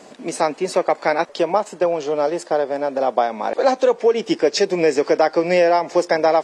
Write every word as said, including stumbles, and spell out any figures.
Mi s-a întins o capcană, chemat de un jurnalist care venea de la Baia Mare. Pe latură politică, ce Dumnezeu, că dacă nu eram fost candidat la